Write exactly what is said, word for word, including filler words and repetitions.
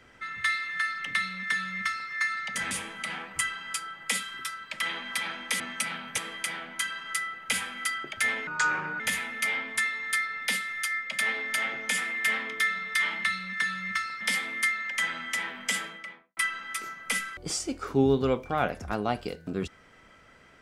This is a cool little product. I like it. There's